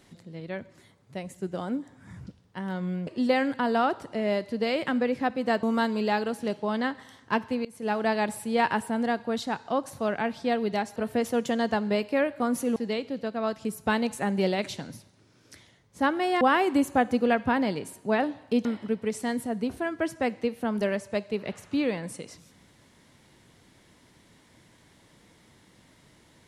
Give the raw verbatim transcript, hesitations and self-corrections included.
later, thanks to Don. Um, learn a lot uh, today. I'm very happy that woman Milagros Lecuona, activist Laura Garcia, and Sandra Cuesha Oxford are here with us. Professor Jonathan Baker, Council today to talk about Hispanics and the elections. Some may ask, why these particular panelists? Well, it represents a different perspective from their respective experiences.